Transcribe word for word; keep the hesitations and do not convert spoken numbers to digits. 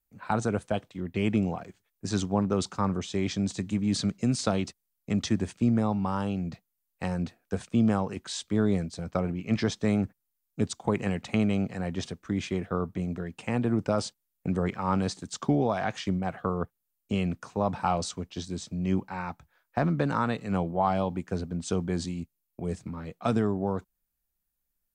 How does that affect your dating life? This is one of those conversations to give you some insight into the female mind and the female experience. And I thought it'd be interesting. It's quite entertaining, and I just appreciate her being very candid with us and very honest. It's cool. I actually met her in Clubhouse, which is this new app. I haven't been on it in a while because I've been so busy with my other work.